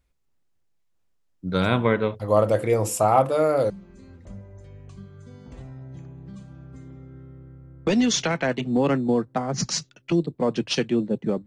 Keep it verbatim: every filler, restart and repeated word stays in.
Da, Borda. Agora da criançada, When you start adding more and more tasks to the project schedule that you are